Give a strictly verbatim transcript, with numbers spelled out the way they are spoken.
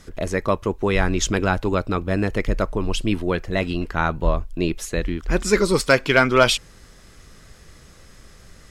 ezek apropóján is meglátogatnak benneteket, akkor most mi volt leginkább a népszerűbb? Hát ezek az osztálykirándulás